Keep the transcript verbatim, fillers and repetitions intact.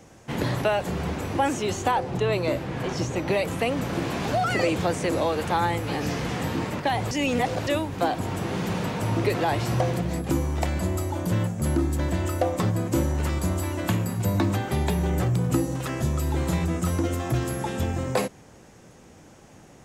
But once you start doing it, it's just a great thing to be positive all the time and quite really natural, but good life.